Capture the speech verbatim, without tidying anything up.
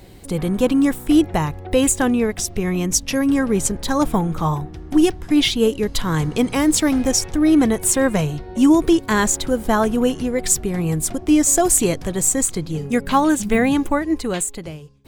in getting your feedback based on your experience during your recent telephone call. We appreciate your time in answering this three-minute survey. You will be asked to evaluate your experience with the associate that assisted you. Your call is very important to us today.